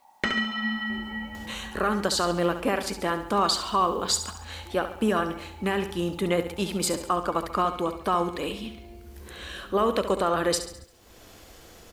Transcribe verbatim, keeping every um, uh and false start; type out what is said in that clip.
Rantasalmella kärsitään taas hallasta ja pian nälkiintyneet ihmiset alkavat kaatua tauteihin. Lautakotalahdessa